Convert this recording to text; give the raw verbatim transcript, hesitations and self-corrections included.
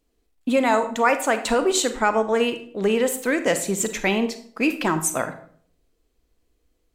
you know, Dwight's like, Toby should probably lead us through this. He's a trained grief counselor.